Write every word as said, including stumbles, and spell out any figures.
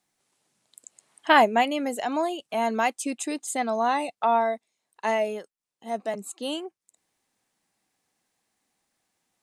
Hi, my name is Emily, and my two truths and a lie are I have been skiing